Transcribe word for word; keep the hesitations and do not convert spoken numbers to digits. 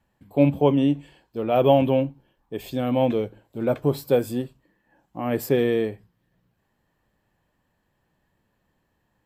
du compromis, de l'abandon et finalement de, de l'apostasie. Hein, et c'est